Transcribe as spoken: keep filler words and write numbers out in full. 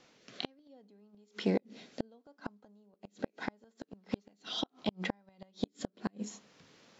Every year during this period, the local company will expect prices to increase as hot and dry weather hit supplies.